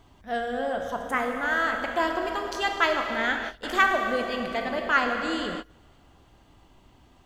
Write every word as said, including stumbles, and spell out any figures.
เออขอบใจมากแต่แกก็ไม่ต้องเครียดไปหรอกนะอีกแค่หกเดือนเองเดี๋ยวแกก็ได้ไปแล้วดิ